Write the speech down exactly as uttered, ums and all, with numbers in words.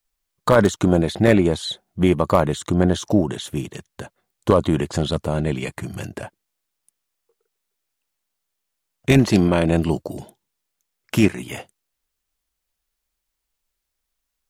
kahdeskymmenesneljäs kahdeskymmeneskuudes viidettä tuhatyhdeksänsataaneljäkymmentä. Ensimmäinen luku. Kirje.